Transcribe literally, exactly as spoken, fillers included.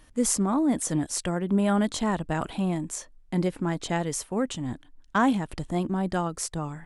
This small incident started me on a chat about hands, and if my chat is fortunate, I have to thank my dog Star.